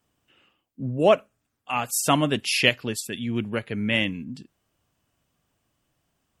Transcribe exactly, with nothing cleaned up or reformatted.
what are some of the checklists that you would recommend